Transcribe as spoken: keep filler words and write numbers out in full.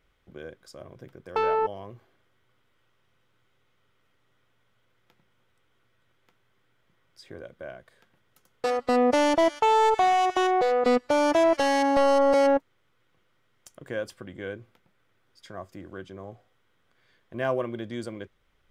a bit because I don't think that they're that long. Let's hear that back. Okay, that's pretty good. Let's turn off the original. And now what I'm going to do is I'm going to